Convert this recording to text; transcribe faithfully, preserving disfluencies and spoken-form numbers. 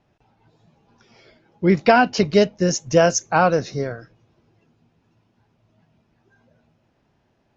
We've got to get this desk out of here.